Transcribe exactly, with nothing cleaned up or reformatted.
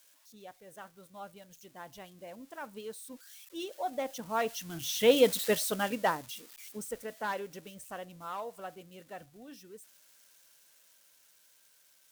que apesar dos nove anos de idade ainda é um travesso, e Odete Reutemann, cheia de personalidade. O secretário de Bem-Estar Animal, Vladimir Garbugius,